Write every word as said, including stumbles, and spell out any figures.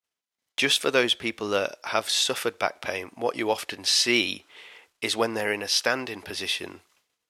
just for those people that have suffered back pain, what you often see is when they're in a standing position,